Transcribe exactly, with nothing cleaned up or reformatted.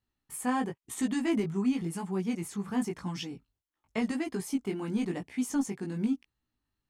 Saad se devait d'éblouir les envoyés des souverains étrangers. Elle devait aussi témoigner de la puissance économique